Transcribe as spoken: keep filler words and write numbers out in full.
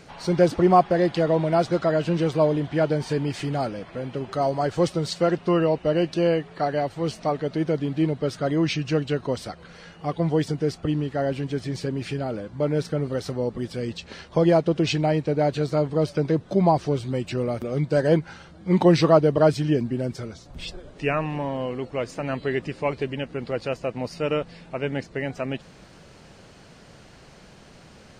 Sunteți prima pereche românească care ajungeți la Olimpiadă în semifinale, pentru că au mai fost în sferturi o pereche care a fost alcătuită din Dinu Pescariu și George Cosac. Acum voi sunteți primii care ajungeți în semifinale. Bănuiesc că nu vreți să vă opriți aici. Horia, totuși, înainte de acesta vreau să te întreb cum a fost meciul ăla în teren, înconjurat de brazilieni, bineînțeles. Știam uh, lucrul acesta, ne-am pregătit foarte bine pentru această atmosferă, avem experiența meciului.